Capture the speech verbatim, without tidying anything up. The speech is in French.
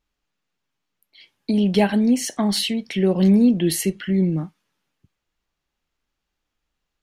Ils garnissent ensuite leur nid de ces plumes.